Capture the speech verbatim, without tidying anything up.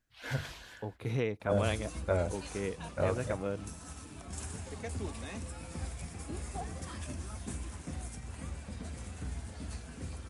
Ok, cảm ơn Ờ, anh ạ. ờ, Ok, em rất cảm ok. ơn. Cái kết tủn đấy.